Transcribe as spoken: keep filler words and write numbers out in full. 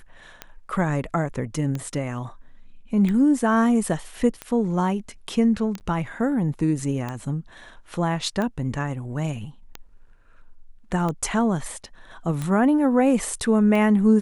cried Arthur Dimmesdale, in whose eyes a fitful light, kindled by her enthusiasm, flashed up and died away. "Thou tellest of running a race to a man who